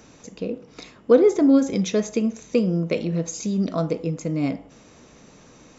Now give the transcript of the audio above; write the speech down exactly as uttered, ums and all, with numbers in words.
Okay, what is the most interesting thing that you have seen on the internet?